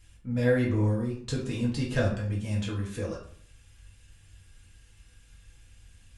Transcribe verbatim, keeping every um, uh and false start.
Mary Bowery took the empty cup and began to refill it.